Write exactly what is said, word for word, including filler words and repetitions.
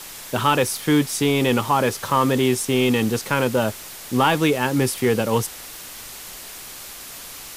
the hottest food scene and the hottest comedy scene and just kind of the lively atmosphere that Osaka